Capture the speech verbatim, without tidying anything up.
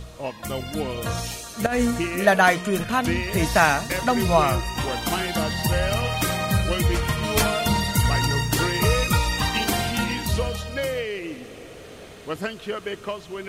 Đây là đài truyền thanh thị xã Đông Hòa.